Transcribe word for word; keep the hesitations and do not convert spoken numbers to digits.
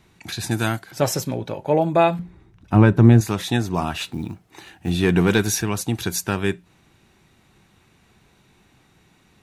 Přesně tak. Zase jsme u toho Colomba. Ale tam je vlastně zvláštní, že dovedete si vlastně představit